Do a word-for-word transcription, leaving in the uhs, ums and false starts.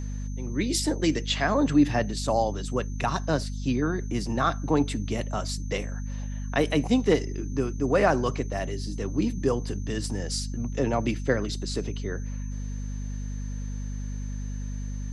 And recently, the challenge we've had to solve is what got us here is not going to get us there. I, I think that the, the way I look at that is, is that we've built a business, and I'll be fairly specific here,